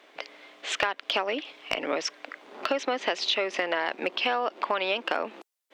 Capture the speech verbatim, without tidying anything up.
Scott Kelly, and Roscosmos has chosen uh, Mikhail Kornienko.